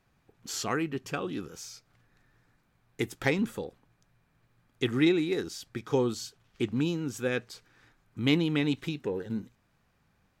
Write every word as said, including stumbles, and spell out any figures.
Sorry to tell you this. It's painful. It really is, because it means that many, many people in